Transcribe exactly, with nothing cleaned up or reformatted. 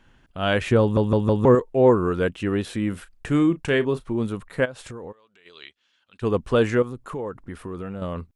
I shall order that you receive two tablespoons of castor oil daily until the pleasure of the court be further known.